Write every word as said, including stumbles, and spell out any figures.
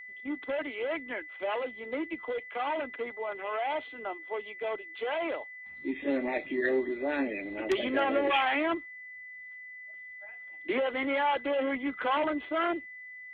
You pretty ignorant, fella. You need to quit calling people and harassing them before you go to jail. You sound like you're older than I am. And I Do you know I who I am? Do you have any idea who you calling, son?